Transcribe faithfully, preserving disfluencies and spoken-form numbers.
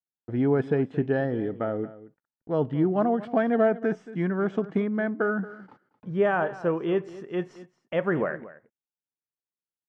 of U S A Today about, well, do you want to explain about this universal team member? Yeah, so it's it's everywhere.